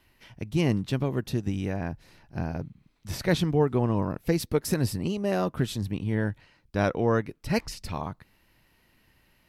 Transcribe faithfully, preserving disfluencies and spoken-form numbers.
Again, jump over to the uh, uh, discussion board going over on Facebook. Send us an email, christians meet here dot org, text talk